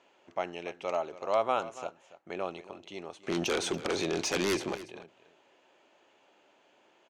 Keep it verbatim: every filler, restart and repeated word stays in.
campagna elettorale pro Avanza, Meloni continua a spingere sul presidenzialismo,